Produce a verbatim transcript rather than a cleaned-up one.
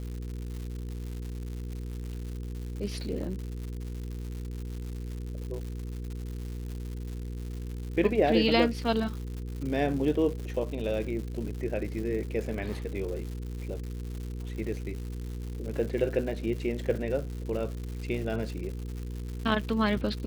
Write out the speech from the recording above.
इसलिए फिर भी यार फ्रीलांस वाला मैं मुझे तो शॉकिंग लगा कि तुम इतनी सारी चीज़ें कैसे मैनेज कर रही हो भाई, मतलब सीरियसली तुम्हें कंसिडर करना चाहिए चेंज करने का, थोड़ा चेंज लाना चाहिए यार। तुम्हारे पास